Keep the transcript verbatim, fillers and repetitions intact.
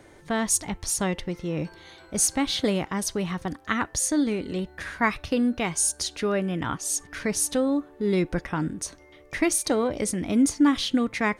first episode with you, especially as we have an absolutely cracking guest joining us, Crystal Lubricant. Crystal is an international drag